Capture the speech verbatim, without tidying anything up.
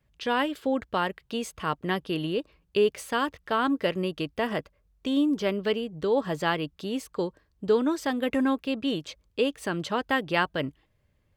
try food park की स्थापना के लिए एक साथ काम करने के तहत तीन जनवरी दो हज़ार इक्कीस को दोनों संगठनों के बीच एक समझौता ज्ञापन